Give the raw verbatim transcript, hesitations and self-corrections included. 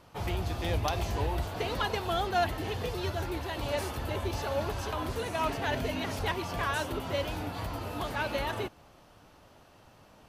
Fim de ter vários shows. Tem uma demanda reprimida no Rio de Janeiro desses shows. É muito legal os caras terem se arriscado, terem mandado essa.